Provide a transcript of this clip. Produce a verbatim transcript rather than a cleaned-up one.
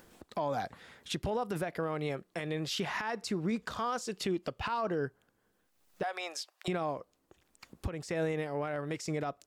all that. She pulled out the Vecuronium, and then she had to reconstitute the powder. That means, you know, putting saline in it or whatever, mixing it up